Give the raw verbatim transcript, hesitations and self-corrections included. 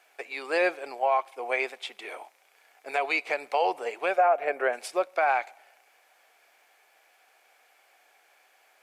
that you live and walk the way that you do, and that we can boldly, without hindrance, look back